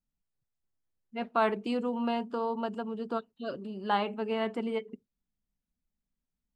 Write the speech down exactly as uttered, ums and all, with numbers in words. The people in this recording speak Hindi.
मैं पढ़ती हूँ रूम में तो मतलब मुझे तो लाइट वगैरह चली जाती